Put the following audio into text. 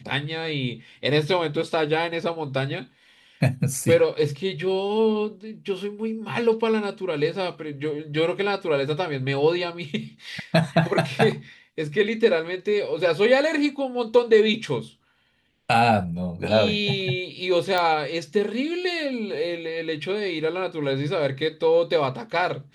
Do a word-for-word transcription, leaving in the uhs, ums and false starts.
montaña y en este momento está allá en esa montaña. Sí. Pero es que yo, yo soy muy malo para la naturaleza, pero yo, yo creo que la naturaleza también me odia a mí, porque es que literalmente, o sea, soy alérgico a un montón de bichos. Ah, no, grave. Y, y, o sea, es terrible el, el el hecho de ir a la naturaleza y saber que todo te va a atacar.